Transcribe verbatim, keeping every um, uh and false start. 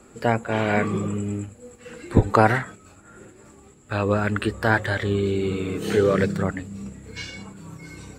Kita akan bongkar bawaan kita dari Brewo Elektronik.